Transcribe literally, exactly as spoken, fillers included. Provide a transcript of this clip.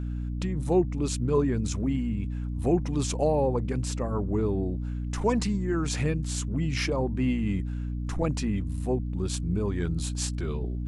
Devoteless millions we, voteless all against our will, twenty years hence we shall be, twenty voteless millions still.